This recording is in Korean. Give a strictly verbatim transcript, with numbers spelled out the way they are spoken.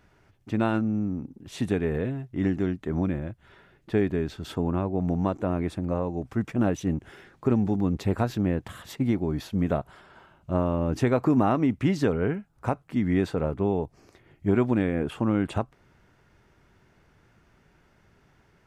지난 시절의 일들 때문에 저에 대해서 서운하고 못마땅하게 생각하고 불편하신 그런 부분 제 가슴에 다 새기고 있습니다. 어, 제가 그 마음이 빚을 갚기 위해서라도 여러분의 손을 잡고